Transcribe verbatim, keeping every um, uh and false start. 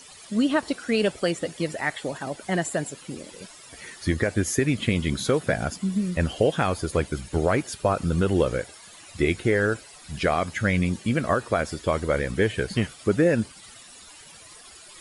We have to create a place that gives actual help and a sense of community. So you've got this city changing so fast, mm-hmm. and Hull House is like this bright spot in the middle of it. Daycare, job training, even art classes talk about ambitious. Yeah. But then